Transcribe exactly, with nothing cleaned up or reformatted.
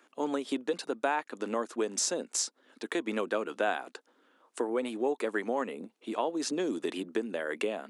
Only he'd been to the back of the north wind since. There could be no doubt of that. For when he woke every morning, he always knew that he'd been there again.